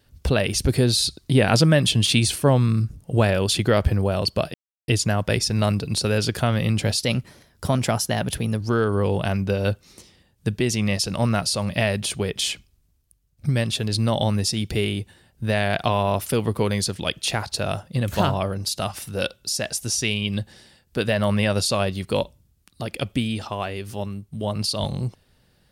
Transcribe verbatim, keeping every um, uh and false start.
place because, yeah, as I mentioned, she's from Wales. She grew up in Wales, but is now based in London. So there's a kind of interesting contrast there between the rural and the the busyness. And on that song Edge, which mentioned is not on this E P, there are field recordings of like chatter in a bar huh. and stuff that sets the scene. But then on the other side, you've got like a beehive on one song.